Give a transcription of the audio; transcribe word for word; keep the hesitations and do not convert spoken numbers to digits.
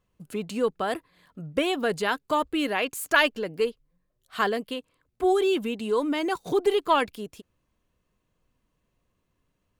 Video پر بے وجہ copy right strike لگ گئی، حالانکہ پوری ویڈیو میں نے خود ریکارڈ کی تھی۔